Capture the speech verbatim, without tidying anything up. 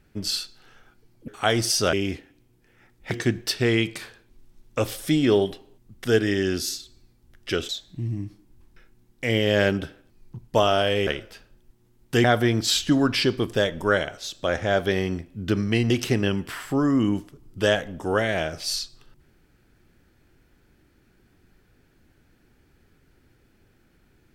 I say I could take a field that is just mm-hmm. and by they having stewardship of that grass, by having dominion, they can improve that grass.